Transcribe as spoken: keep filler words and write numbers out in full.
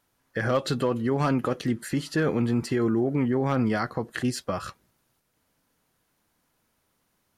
Er hörte dort Johann Gottlieb Fichte und den Theologen Johann Jakob Griesbach.